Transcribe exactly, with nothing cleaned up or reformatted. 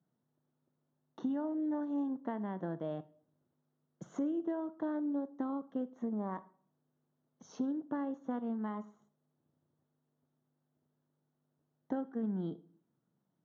気温の変化などで水道管の凍結が心配されます。特に